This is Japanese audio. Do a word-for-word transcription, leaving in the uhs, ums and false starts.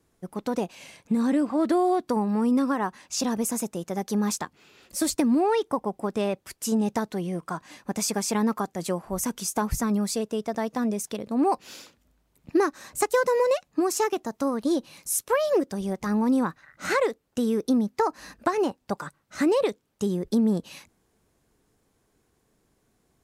ということで、なるほどと思いながら調べさせていただきました。そしてもう一個ここでプチネタというか、私が知らなかった情報をさっきスタッフさんに教えていただいたんですけれども、まあ先ほどもね申し上げた通り、スプリングという単語には春っていう意味とバネとか跳ねるっていう意味